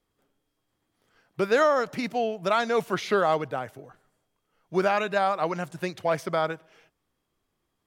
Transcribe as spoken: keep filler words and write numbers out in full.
But there are people that I know for sure I would die for. Without a doubt, I wouldn't have to think twice about it.